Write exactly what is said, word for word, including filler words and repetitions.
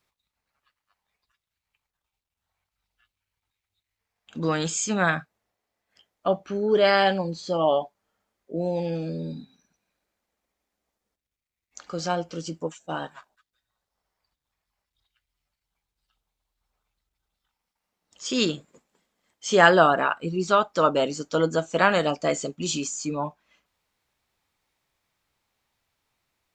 Buonissime. Oppure, non so, un... cos'altro si può fare? Sì, sì, allora, il risotto, vabbè, il risotto allo zafferano in realtà è semplicissimo.